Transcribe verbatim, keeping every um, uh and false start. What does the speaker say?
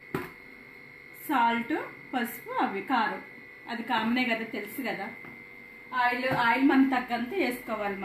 Salt, పసుపు, అవి కారం, అది కామనే కదా, తెలుసు కదా. ఆయిల్ ఆయిల్ మనం తగ్గంత వేసుకోవాలి.